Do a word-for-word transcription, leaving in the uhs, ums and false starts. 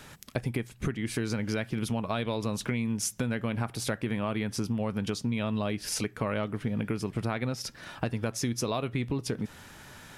I think if producers and executives want eyeballs on screens, then they're going to have to start giving audiences more than just neon light, slick choreography and a grizzled protagonist. I think that suits a lot of people. It certainly